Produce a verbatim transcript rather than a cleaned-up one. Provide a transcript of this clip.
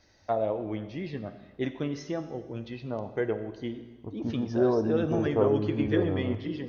Cara, o indígena, ele conhecia. O indígena, não, perdão, o que. O que Enfim, viveu ali eu não naquele lembro. O país que viveu em meio indígena, né? indígena,